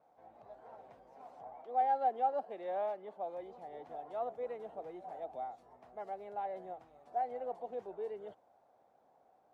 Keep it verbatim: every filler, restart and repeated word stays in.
你关键是你要是黑的，你说个一千也行；你要是白的，你说个一千也管，慢慢给你拉也行。但你这个不黑不白的，你。